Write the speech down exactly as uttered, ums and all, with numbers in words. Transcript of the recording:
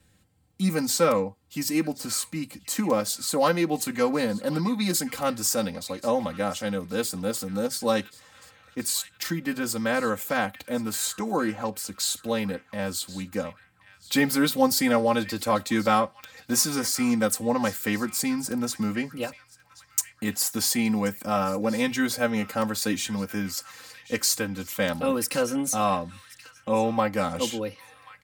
even so, he's able to speak to us, so I'm able to go in, and the movie isn't condescending us, like, oh my gosh, I know this and this and this, like, it's treated as a matter of fact, and the story helps explain it as we go. James, there's one scene I wanted to talk to you about. This is a scene that's one of my favorite scenes in this movie. Yeah. It's the scene with, uh, when Andrew is having a conversation with his extended family. Oh, his cousins? Um, oh my gosh. Oh boy.